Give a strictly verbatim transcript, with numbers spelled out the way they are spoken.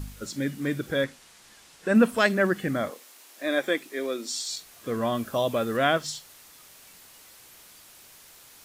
That's made made the pick. Then the flag never came out. And I think it was the wrong call by the refs.